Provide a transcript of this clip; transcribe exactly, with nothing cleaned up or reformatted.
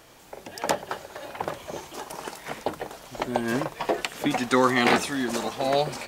And feed the door handle through your little hole.